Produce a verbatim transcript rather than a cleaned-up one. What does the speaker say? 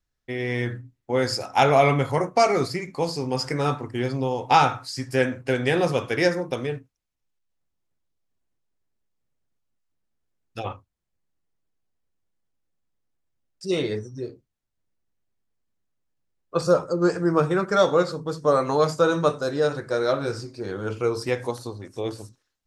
Eh, pues a lo, a lo mejor para reducir costos, más que nada, porque ellos no. Ah, si te, te vendían las baterías, ¿no? También. No. Sí, es- sí. O sea, me, me imagino que era por eso, pues para no gastar en baterías recargables, así que reducía costos y todo eso.